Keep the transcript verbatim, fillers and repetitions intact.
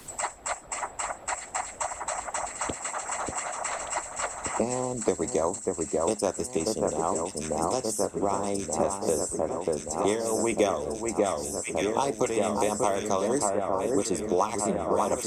And there we go, there we go. It's at the station now. now. Let's ride test this. Here we go, we go. I put in vampire colors, which is black and white.